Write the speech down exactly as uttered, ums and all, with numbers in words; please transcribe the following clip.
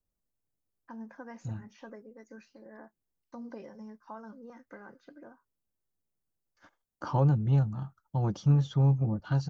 他们特别喜欢嗯，吃的一个就是东北的那个烤冷面，不知道你知不知道？烤冷面啊，哦我听说过，它是